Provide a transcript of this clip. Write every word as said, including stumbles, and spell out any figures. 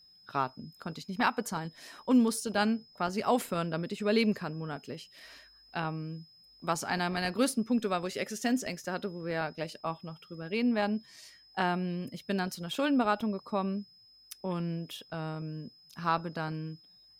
Raten. Konnte ich nicht mehr abbezahlen und musste dann quasi aufhören, damit ich überleben kann monatlich. Ähm, was einer meiner größten Punkte war, wo ich Existenzängste hatte, wo wir ja gleich auch noch drüber reden werden. Ähm, ich bin dann zu einer Schuldenberatung gekommen und ähm, habe dann